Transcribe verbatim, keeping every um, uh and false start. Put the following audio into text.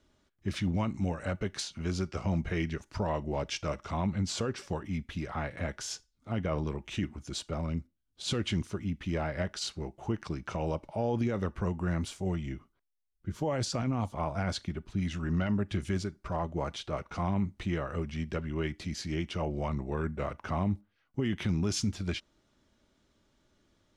If you want more epics, visit the homepage of prog watch dot com and search for E P I X. I got a little cute with the spelling. Searching for E P I X will quickly call up all the other programs for you. Before I sign off, I'll ask you to please remember to visit prog watch dot com, P R O G W A T C H, all one word, dot com, where you can listen to the